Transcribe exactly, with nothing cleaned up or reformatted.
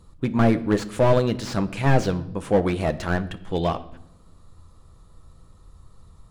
We might risk falling into some chasm before we had time to pull up.